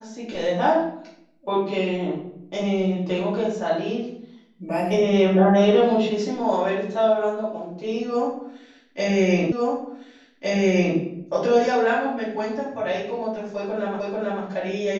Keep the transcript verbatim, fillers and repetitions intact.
así que dejar porque eh, tengo que salir. Vale, Eh, me alegra muchísimo haber estado hablando contigo. Eh, eh, otro día hablamos, me cuentas por ahí cómo te fue con la, ma- con la mascarilla.